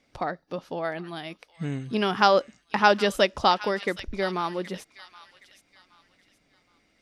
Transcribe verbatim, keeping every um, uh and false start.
park before, and like hmm. you know how how just like clockwork your your mom would just